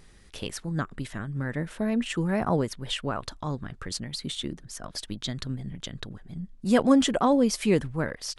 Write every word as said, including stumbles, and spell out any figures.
Case will not be found murder, for I am sure I always wish well to all my prisoners who shew themselves to be gentlemen or gentlewomen. Yet one should always fear the worst.